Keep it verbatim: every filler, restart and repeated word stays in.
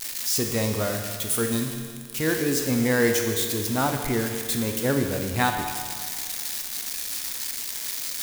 said Danglars to Ferdinand. "Here is a marriage which does not appear to make everybody happy."